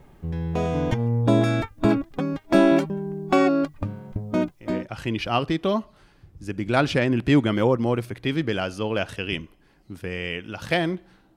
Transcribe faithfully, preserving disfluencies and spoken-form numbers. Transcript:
הכי נשארתי איתו, זה בגלל שה-אן אל פי הוא גם מאוד מאוד אפקטיבי בלעזור לאחרים. ולכן,